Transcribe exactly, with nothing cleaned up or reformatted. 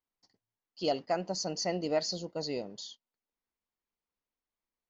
Qui el canta sencer en diverses ocasions.